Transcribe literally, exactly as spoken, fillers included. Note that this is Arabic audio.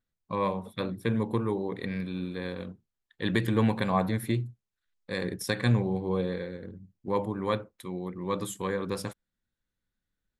اه، فالفيلم كله ان ال- البيت اللي هم كانوا قاعدين فيه آه، اتسكن، وهو وابو الواد والواد الصغير ده سافر